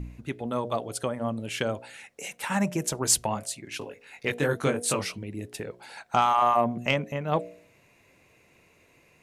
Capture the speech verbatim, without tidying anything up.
people know about what's going on in the show, it kind of gets a response usually if they're good at social media too. Um, and and I'll